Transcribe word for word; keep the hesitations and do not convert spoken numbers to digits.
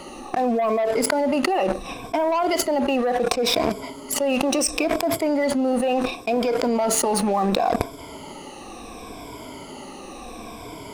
and warm-up is going to be good. And a lot of it's going to be repetition. So you can just get the fingers moving and get the muscles warmed up.